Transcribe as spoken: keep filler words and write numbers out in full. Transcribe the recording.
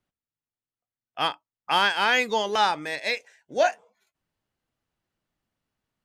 I I, I ain't gonna lie, man. Hey, what?